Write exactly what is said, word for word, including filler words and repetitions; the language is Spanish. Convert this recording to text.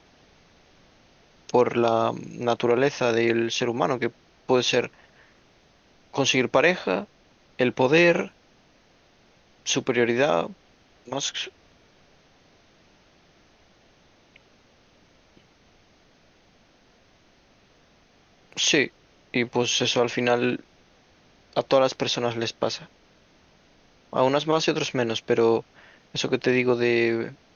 por la naturaleza del ser humano, que puede ser conseguir pareja, el poder, superioridad, más... Sí, y pues eso al final a todas las personas les pasa. A unas más y otros menos, pero eso que te digo de